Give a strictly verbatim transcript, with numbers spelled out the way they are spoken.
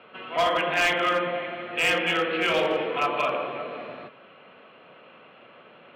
Marvin Hagler damn near killed my buddy.